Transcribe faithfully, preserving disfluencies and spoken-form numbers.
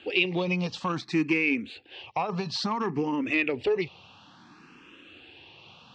in winning its first two games. Arvid Soderblom handled thirty.